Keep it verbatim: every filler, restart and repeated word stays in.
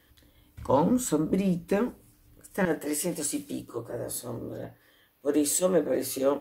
con sombrita. Están a trescientos y pico cada sombra. Por eso me pareció